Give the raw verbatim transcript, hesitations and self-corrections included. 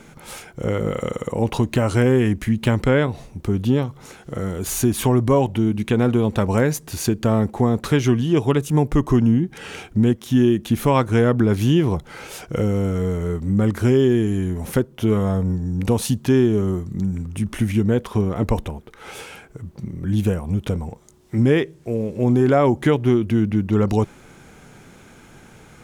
euh, entre Carhaix et puis Quimper, on peut dire. Euh, c'est sur le bord de, du canal de Nantes à Brest. C'est un coin très joli, relativement peu connu, mais qui est, qui est fort agréable à vivre, euh, malgré en fait une densité euh, du pluviomètre importante, l'hiver notamment. Mais on, on est là au cœur de, de, de, de la Bretagne.